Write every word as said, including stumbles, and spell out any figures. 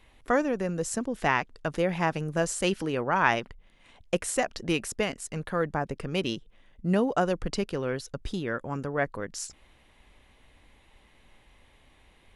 Further than the simple fact of their having thus safely arrived, except the expense incurred by the committee, no other particulars appear on the records.